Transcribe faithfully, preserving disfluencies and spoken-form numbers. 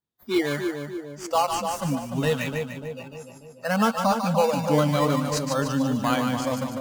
Fear stops you from living. And I'm not talking about like going out and splurging and buying myself